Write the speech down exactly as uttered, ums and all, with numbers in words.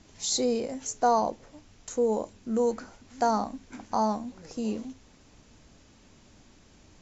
She stopped to look down on him.